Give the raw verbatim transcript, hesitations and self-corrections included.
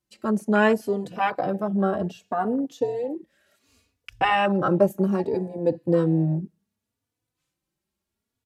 Ganz nice, so 'n Tag einfach mal entspannen, chillen. Ähm, am besten halt irgendwie mit 'nem